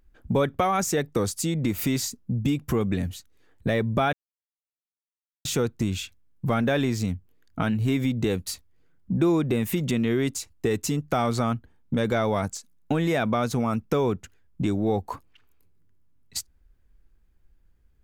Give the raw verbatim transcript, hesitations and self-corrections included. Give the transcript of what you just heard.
But power sector still dey face big problems like bad shortage, vandalism and heavy debt. Though dem fit generate thirteen thousand megawatts, only about one third dey work.